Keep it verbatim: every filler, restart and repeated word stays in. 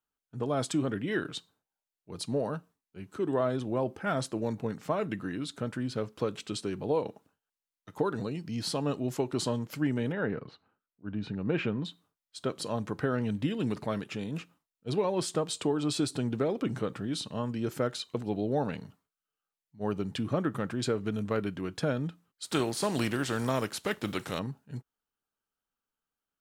in the last two hundred years. What's more, they could rise well past the one point five degrees countries have pledged to stay below. Accordingly, the summit will focus on three main areas: reducing emissions, steps on preparing and dealing with climate change, as well as steps towards assisting developing countries on the effects of global warming. More than two hundred countries have been invited to attend. Still, some leaders are not expected to come,